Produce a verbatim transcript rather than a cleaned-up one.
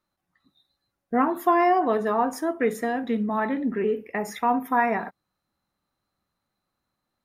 Rhomphaia was also preserved in modern Greek as Rhomphaia.